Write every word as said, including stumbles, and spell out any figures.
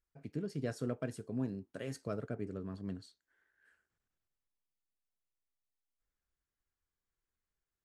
capítulos y ya solo apareció como en tres, cuatro capítulos más o menos.